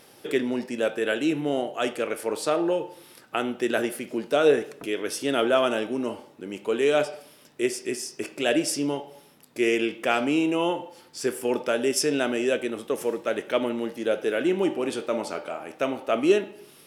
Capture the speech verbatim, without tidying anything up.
Que el multilateralismo hay que reforzarlo ante las dificultades que recién hablaban algunos de mis colegas. Es, es, es clarísimo que el camino se fortalece en la medida que nosotros fortalezcamos el multilateralismo y por eso estamos acá. Estamos también